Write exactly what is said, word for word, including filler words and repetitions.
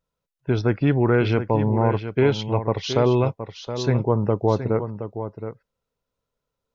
Des d'aquí voreja pel nord-est la parcel·la cinquanta-quatre.